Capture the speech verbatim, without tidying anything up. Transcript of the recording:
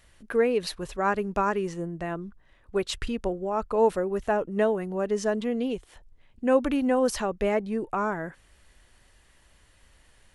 graves with rotting bodies in them, which people walk over without knowing what is underneath. Nobody knows how bad you are.